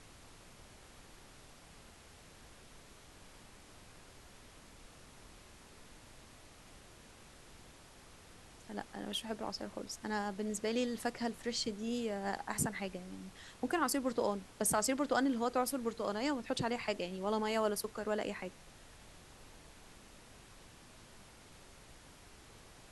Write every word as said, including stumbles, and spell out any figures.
لا انا مش بحب العصير خالص. انا بالنسبه لي الفاكهه الفريش دي آه، احسن حاجه يعني. ممكن عصير برتقال، بس عصير برتقال اللي هو تعصر برتقانيه وما تحطش عليها حاجه يعني، ولا ميه ولا سكر ولا اي حاجه.